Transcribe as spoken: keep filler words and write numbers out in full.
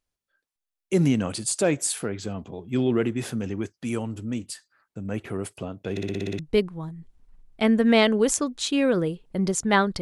In the United States, for example, you'll already be familiar with Beyond Meat, the maker of plant-based... Big one. And the man whistled cheerily and dismounted.